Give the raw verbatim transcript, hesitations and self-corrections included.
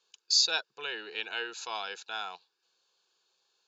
Set blue in oh five now.